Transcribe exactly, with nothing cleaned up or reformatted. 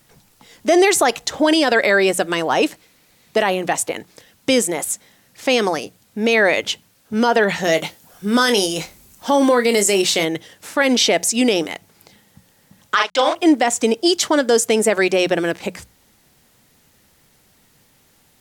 Then there's like twenty other areas of my life that I invest in. Business, family, marriage, motherhood, money, home organization, friendships, you name it. I don't invest in each one of those things every day, but I'm going to pick